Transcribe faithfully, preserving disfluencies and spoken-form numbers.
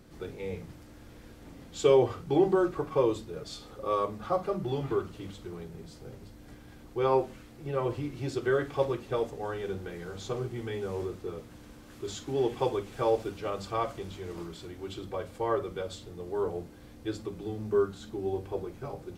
the aim. So Bloomberg proposed this. Um, how come Bloomberg keeps doing these things? Well, you know, he, he's a very public health oriented mayor. Some of you may know that the, the School of Public Health at Johns Hopkins University, which is by far the best in the world, is the Bloomberg School of Public Health at